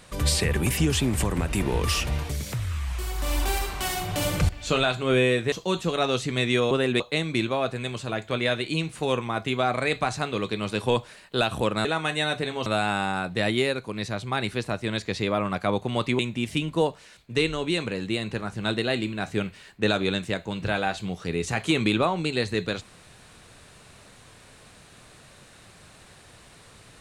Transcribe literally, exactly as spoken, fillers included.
Servicios informativos. Son las nueve de ocho grados y medio del en Bilbao. Atendemos a la actualidad informativa repasando lo que nos dejó la jornada de la mañana. Tenemos la de ayer con esas manifestaciones que se llevaron a cabo con motivo del veinticinco de noviembre, el Día Internacional de la Eliminación de la Violencia contra las Mujeres. Aquí en Bilbao miles de personas